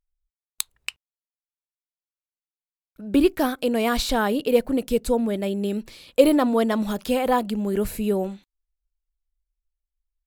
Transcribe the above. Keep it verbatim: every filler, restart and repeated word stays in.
Birika ino ya cai iria kunikitwo mwena-ini iri na mwena muhake rangi mwiru biu.